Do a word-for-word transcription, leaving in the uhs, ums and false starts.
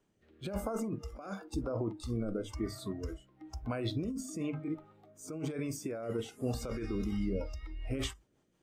já fazem parte da rotina das pessoas, mas nem sempre são gerenciadas com sabedoria,